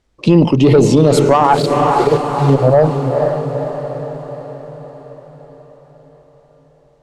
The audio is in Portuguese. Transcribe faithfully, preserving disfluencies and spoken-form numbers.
químico de resinas plásticas,